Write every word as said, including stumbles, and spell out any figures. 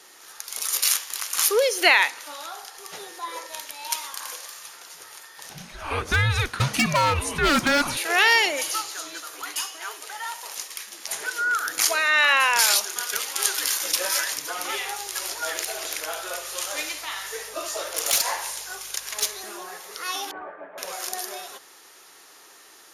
Who is that? Oh, there's a Cookie Monster! That's right! Wow! Bring it back.